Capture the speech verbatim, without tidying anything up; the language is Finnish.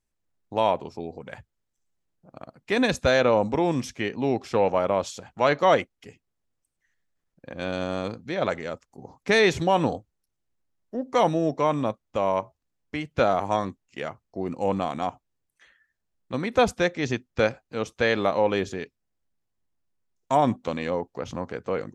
laatusuhde. Kenestä ero on Brunski, Luke Shaw vai Rasse? Vai kaikki? Öö, vieläkin jatkuu. Case Manu. Kuka muu kannattaa pitää hankkia kuin Onana? No mitäs tekisitte, jos teillä olisi Antoni joukkueessa? No okei, toi on